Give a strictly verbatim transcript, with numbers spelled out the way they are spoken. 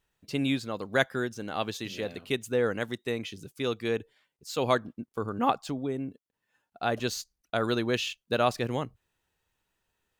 continues and all the records, and obviously she yeah. had the kids there and everything. She's the feel good. It's so hard for her not to win. I just, I really wish that Asuka had won.